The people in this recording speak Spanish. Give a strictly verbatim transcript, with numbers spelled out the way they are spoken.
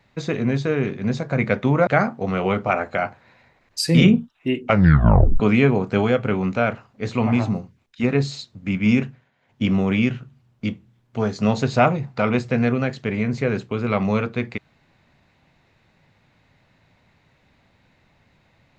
ese- en ese, en esa caricatura acá o me voy para acá. Sí, Y, y, amigo Diego, te voy a preguntar, es lo ajá. mismo, ¿quieres vivir y morir? Y pues no se sabe, tal vez tener una experiencia después de la muerte que